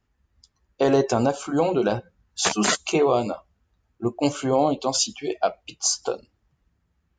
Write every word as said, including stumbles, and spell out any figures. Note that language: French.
Elle est un affluent de la Susquehanna, le confluent étant situé à Pittston.